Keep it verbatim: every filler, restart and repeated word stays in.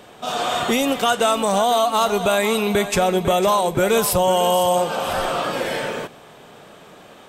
این قدم ها اربعین به کربلا برسان.